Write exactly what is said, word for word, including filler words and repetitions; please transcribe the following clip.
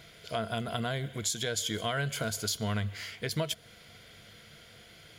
And, and I would suggest to you, our interest this morning is much